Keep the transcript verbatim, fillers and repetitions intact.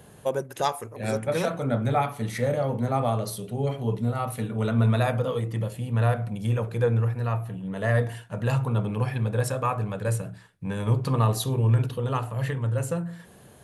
هو بقت بتلعب في يا الحجوزات باشا وكده؟ كنا بنلعب في الشارع وبنلعب على السطوح وبنلعب في ال... ولما الملاعب بدأوا تبقى فيه ملاعب نجيلة وكده نروح نلعب في الملاعب. قبلها كنا بنروح المدرسة بعد المدرسة ننط من على السور وندخل نلعب في حوش المدرسة.